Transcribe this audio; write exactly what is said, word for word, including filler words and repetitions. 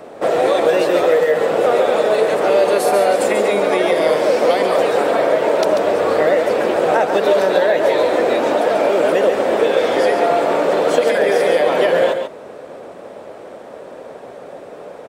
What are you doing right here? Uh, just uh, changing the uh, line mark. Alright. Ah, put it on the right. Oh, middle. Super nice. Yeah.